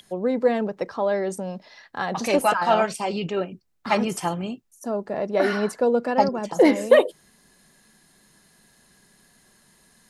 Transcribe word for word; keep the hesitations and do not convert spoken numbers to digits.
rebrand with the colors and uh, just okay, what style. Colors are you doing? Can oh, you tell me? So good. Yeah, you need to go look at our website.